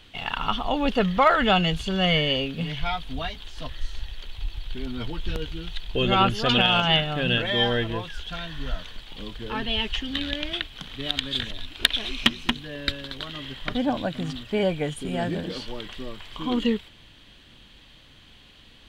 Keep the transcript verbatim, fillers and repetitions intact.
Yeah. Oh, with a bird on its leg. They have white socks. Rothschild. Rare Rothschild, yeah. Okay. Are they actually rare? They are very rare. Okay. This is the one of the. They don't look as big as the others. Oh, they're.